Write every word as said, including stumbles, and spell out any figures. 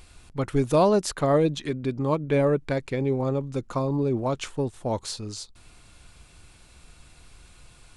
But with all its courage it did not dare attack any one of the calmly watchful foxes.